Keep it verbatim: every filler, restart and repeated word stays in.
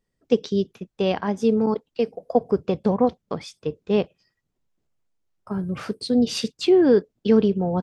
って聞いてて、味も結構濃くてドロッとしてて、あの、普通にシチューよりも